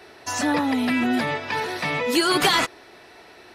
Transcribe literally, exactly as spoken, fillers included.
Time. You got